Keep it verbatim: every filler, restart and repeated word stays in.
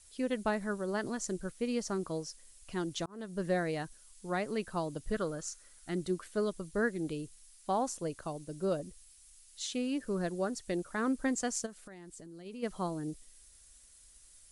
executed by her relentless and perfidious uncles, Count John of Bavaria, rightly called the Pitiless, and Duke Philip of Burgundy, falsely called the Good. She, who had once been Crown Princess of France and Lady of Holland,